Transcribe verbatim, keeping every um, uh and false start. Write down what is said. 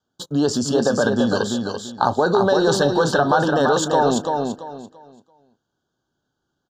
diecisiete perdidos. A juego y medio se encuentran Marineros con